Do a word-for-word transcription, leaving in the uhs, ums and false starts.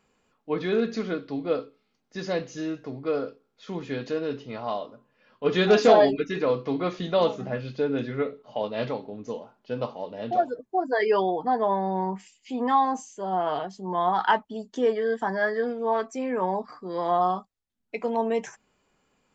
我觉得就是读个计算机，读个数学真的挺好的。我觉得像我们这种读个 finance 才是真的就是好难找工作啊，真的好难找。或者或者有那种 finance 什么 applique， 就是反正就是说金融和 economic